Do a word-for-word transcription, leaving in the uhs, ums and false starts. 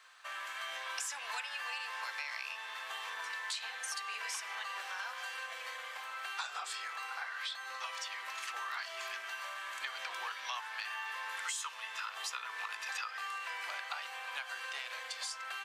So what are you waiting for, Barry? The chance to be with someone you love? I love you, Iris. I loved you before I even knew what the word love meant. There were so many times that I wanted to tell you, but I never did. I just...